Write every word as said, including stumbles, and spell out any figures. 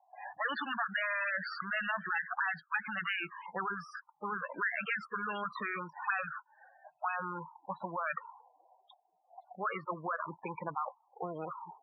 They were talking about their men love life. As back in the day, it was it was like against the law to have um what's the word? What is the word I'm thinking about? Oh,